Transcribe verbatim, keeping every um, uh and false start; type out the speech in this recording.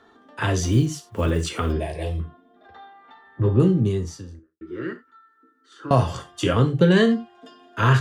Aziz bolajonlarim, bugun men sizlarga Sohibjon bilan